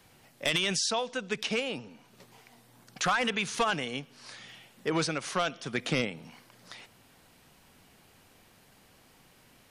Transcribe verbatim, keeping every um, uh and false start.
And he insulted the king. Trying to be funny, it was an affront to the king.